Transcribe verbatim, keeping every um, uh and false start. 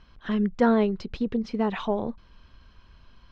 I'm dying to peep into that hole.